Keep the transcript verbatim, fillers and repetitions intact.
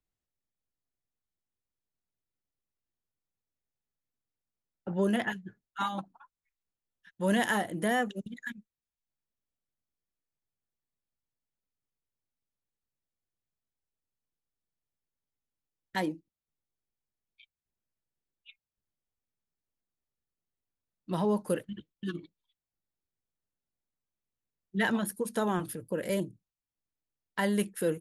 بناء اه بناء ده بناء. ايوه، ما هو القرآن. لا، مذكور طبعا في القرآن. قال لك في